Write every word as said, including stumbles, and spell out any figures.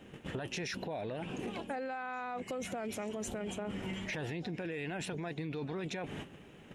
La ce școală? La Constanța, în Constanța. Și ați venit în pelerinaj tocmai din Dobrogea